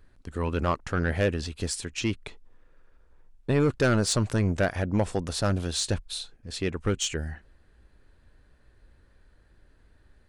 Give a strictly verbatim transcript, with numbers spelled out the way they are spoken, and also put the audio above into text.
The girl did not turn her head as he kissed her cheek. Then he looked down at something that had muffled the sound of his steps as he had approached her.